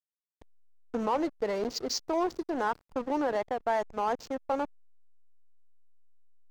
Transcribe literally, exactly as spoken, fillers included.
De moandeitejûns is tongersdeitenacht ferwûne rekke by it meitsjen fan in